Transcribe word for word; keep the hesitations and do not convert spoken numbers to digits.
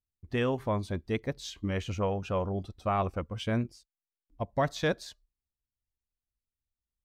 deel van zijn tickets, meestal zo, zo rond de twaalf procent, apart zet.